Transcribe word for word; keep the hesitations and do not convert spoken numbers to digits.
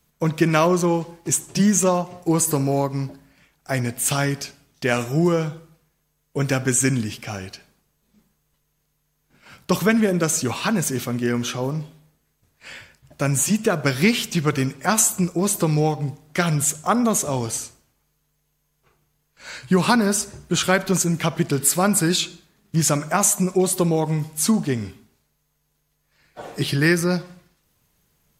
Und genauso ist dieser Ostermorgen eine Zeit der Ruhe und der Besinnlichkeit. Doch wenn wir in das Johannesevangelium schauen, dann sieht der Bericht über den ersten Ostermorgen ganz anders aus. Johannes beschreibt uns in Kapitel zwanzig, wie es am ersten Ostermorgen zuging. Ich lese